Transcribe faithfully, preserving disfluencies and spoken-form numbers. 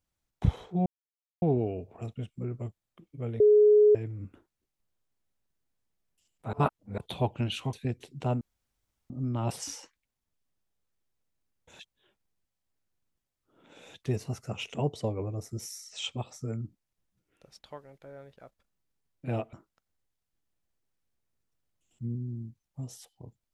Puh, lass mich mal über, überlegen. Trockene Schrott wird dann nass. Der ist was gesagt, Staubsauger, aber das ist Schwachsinn. Das trocknet leider nicht ab. Ja. Hm, was trocknet?